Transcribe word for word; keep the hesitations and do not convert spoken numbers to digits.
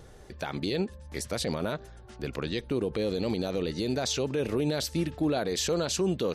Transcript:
También, esta semana, del proyecto europeo denominado Leyendas sobre ruinas circulares. Son asuntos